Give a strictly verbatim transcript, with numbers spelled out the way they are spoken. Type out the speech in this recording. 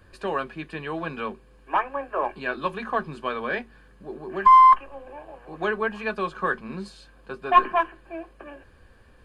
Store and peeped in your window. My window? Yeah, lovely curtains, by the way. Where, where, where, where did you get those curtains? Does, does,